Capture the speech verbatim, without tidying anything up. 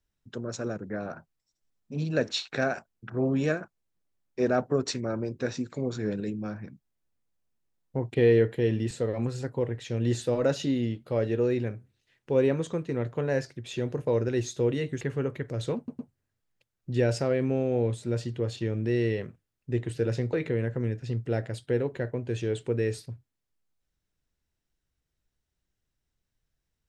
un poquito más alargada. Y la chica rubia era aproximadamente así como se ve en la imagen. Ok, ok, listo, hagamos esa corrección. Listo, ahora sí, caballero Dylan. ¿Podríamos continuar con la descripción, por favor, de la historia y qué fue lo que pasó? Ya sabemos la situación de, de que usted la encontró y que había una camioneta sin placas, pero ¿qué aconteció después de esto?